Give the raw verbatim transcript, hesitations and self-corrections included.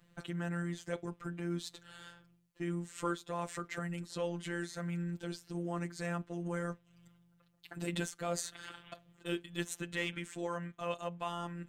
documentaries that were produced to first offer training soldiers. I mean, there's the one example where they discuss uh, it's the day before a, a bomb